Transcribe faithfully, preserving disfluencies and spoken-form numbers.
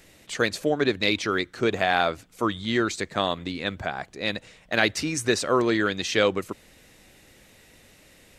transformative nature it could have for years to come, the impact. And and I teased this earlier in the show, but for